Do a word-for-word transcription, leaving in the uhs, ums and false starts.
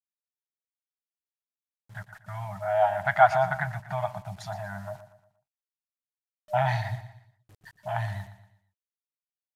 دكتور يعني فاكر عشان أنا فاكر دكتورة كنت بتصحي منها.